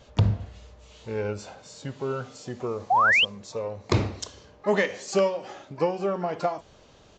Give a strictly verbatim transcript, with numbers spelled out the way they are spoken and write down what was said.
is super, super awesome. So, okay, so those are my top